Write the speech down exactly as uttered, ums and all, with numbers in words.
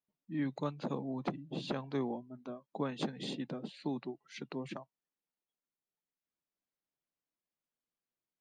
欲观测物体相对我们的惯性系的速度是多少？